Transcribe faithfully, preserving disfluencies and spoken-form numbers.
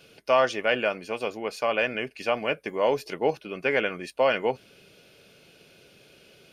staaži väljaandmise osas U S A-le enne ühtki sammu ette, kui Austria kohtud on tegelenud Hispaania kohtud